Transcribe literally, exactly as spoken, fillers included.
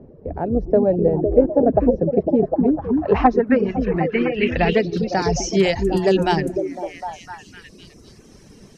على المستوى الثلاثه ما تحسن كيف كيف. الحاجه الباهيه في المدينه اللي في العدد تاع السياح الالمان